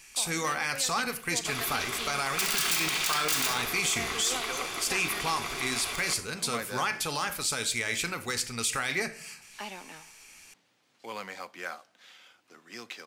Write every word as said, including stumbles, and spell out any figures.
who are outside of Christian faith but are interested in pro-life issues. Steve Plump is president of Right to Life Association of Western Australia. I don't know. Well, let me help you out. The real killer